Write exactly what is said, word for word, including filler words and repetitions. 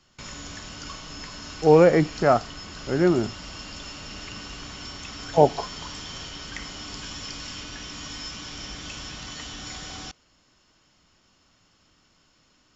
Ola eşya. Öyle mi? Ok.